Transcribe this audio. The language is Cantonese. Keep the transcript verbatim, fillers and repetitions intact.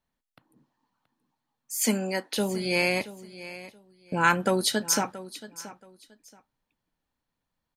成日做嘢懶到出汁